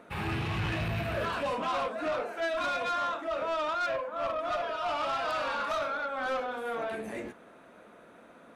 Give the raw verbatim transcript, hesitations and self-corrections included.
Go, go, go, go, go, go.